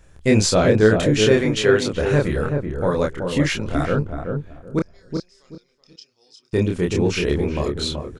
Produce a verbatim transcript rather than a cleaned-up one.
Inside, there are two shaving chairs of the heavier, or electrocution pattern, with individual shaving mugs.